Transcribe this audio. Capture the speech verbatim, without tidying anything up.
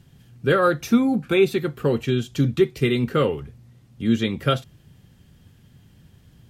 There are two basic approaches to dictating code: using custom